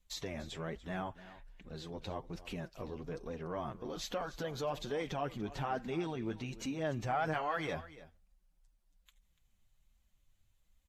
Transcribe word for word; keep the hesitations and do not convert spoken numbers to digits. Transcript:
stands right now, as we'll talk with Kent a little bit later on. But let's start things off today talking with Todd Neely with D T N. Todd, how are you?